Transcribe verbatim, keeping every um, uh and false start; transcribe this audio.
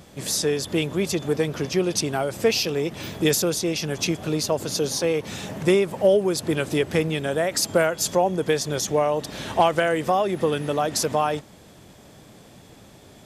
Is being greeted with incredulity. Now, officially, the Association of Chief Police Officers say they've always been of the opinion that experts from the business world are very valuable in the likes of I